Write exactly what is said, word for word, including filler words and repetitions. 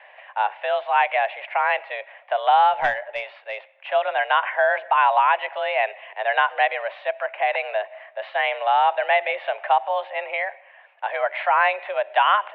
Uh, feels like uh, she's trying to, to love her these these children. They're not hers biologically, and, and they're not maybe reciprocating the, the same love. There may be some couples in here uh, who are trying to adopt